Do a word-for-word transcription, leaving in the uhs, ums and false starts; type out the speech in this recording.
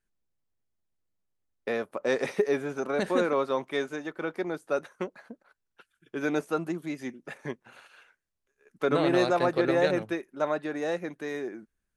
Epa, e- ese es re poderoso, aunque ese yo creo que no está, ese no es tan difícil. Pero No, no, mire, la acá en mayoría de Colombia no. gente, la mayoría de gente